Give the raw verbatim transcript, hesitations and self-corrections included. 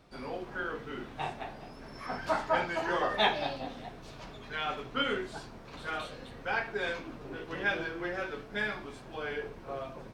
an old pair of boots in the yard. Now the boots, now back then we had the, we had the panel display uh,